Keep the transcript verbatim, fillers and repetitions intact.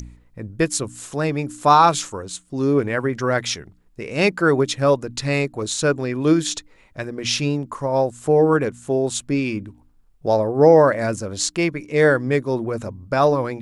and bits of flaming phosphorus flew in every direction. The anchor which held the tank was suddenly loosed, and the machine crawled forward at full speed, while a roar as of escaping air mingled with a bellowing